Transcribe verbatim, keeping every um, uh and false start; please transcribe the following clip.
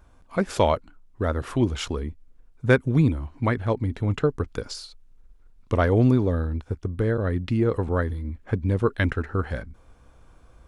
I thought, rather foolishly, that Weena might help me to interpret this, but I only learned that the bare idea of writing had never entered her head.